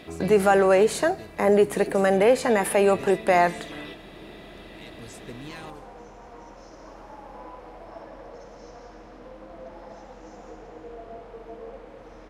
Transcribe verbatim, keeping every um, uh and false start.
The evaluation and its recommendation F A O prepared.